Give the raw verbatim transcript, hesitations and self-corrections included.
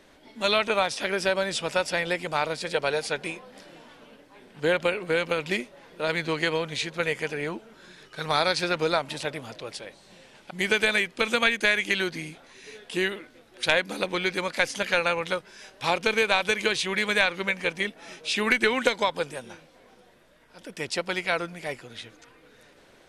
मला वाटतं राज ठाकरे साहेबांनी स्वतः सांगितलं की महाराष्ट्राच्या भल्यासाठी वेळ वेळ पडली तर आम्ही दोघे भाऊ निश्चितपणे एकत्र येऊ, कारण महाराष्ट्राचं भलं आमच्यासाठी महत्त्वाचं आहे. मी तर त्यांना इथपर्यंत माझी तयारी केली होती की साहेब मला बोलले होते मग काच न करणार, म्हटलं फार तर ते दादर किंवा शिवडीमध्ये आर्ग्युमेंट करतील, शिवडी देऊन टाकू आपण त्यांना. आता त्याच्या पलीकडून मी काय करू शकतो.